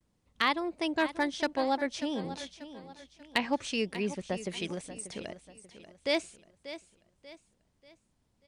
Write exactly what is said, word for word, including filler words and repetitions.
I don't think our friendship will ever change. I hope she agrees with us if she listens to it. This, this, this,